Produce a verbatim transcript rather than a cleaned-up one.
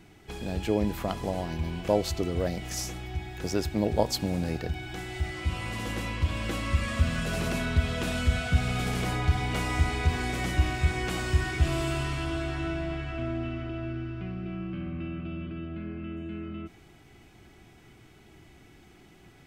You know, join the front line and bolster the ranks, because there's lots more needed.